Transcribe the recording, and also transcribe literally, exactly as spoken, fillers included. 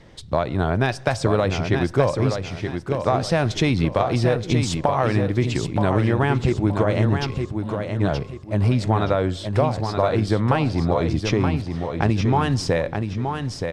Like, you know, and that's that's the like, relationship you know, we've got. That's the relationship we've got. Like, it sounds cheesy, but he's an inspiring individual. You know, when you're around people with great energy, people with great energy, you know, and he's one of those guys. Like, he's amazing what he's achieved, and his mindset, and his mindset.